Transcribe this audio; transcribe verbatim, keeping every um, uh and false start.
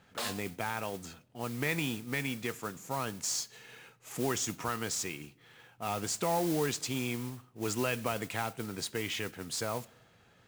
and they battled on many, many different fronts for supremacy. Uh, the Star Wars team was led by the captain of the spaceship himself.